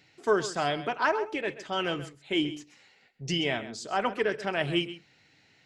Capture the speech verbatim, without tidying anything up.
first time, but I don't get a ton of hate D Ms. I don't get a ton of hate